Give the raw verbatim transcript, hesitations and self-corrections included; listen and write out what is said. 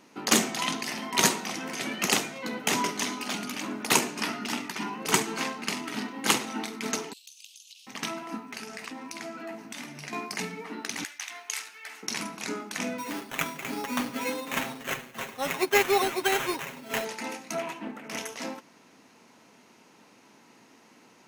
Regroupez-vous, regroupez-vous.